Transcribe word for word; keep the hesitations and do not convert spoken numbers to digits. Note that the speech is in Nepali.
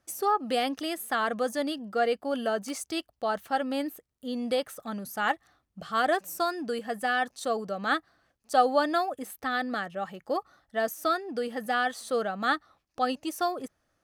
विश्व ब्याङ्कले सार्वजनिक गरेको लजिस्टिक पर्फर्मेन्स इन्डेक्सअनुसार भारत सन् दुई हजार चौधमा चौवन्नौँ स्थानमा रहेको र सन् दुई हजार सोह्रमा पैँतिसौँ